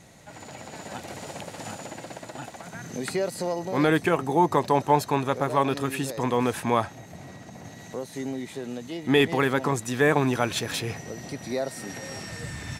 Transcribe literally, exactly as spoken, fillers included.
On a le cœur gros quand on pense qu'on ne va pas voir notre fils pendant neuf mois. Mais pour les vacances d'hiver, on ira le chercher.